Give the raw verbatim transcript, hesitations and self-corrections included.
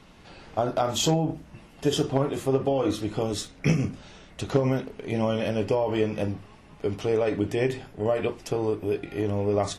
And I'm so disappointed for the boys because to come in, you know, in, in a derby and, and and play like we did right up till the, the, you know the last